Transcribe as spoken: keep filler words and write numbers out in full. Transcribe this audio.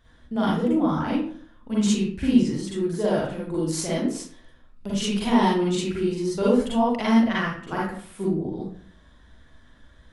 Neither do I, when she pleases to exert her good sense, but she can, when she pleases, both talk and act like a fool.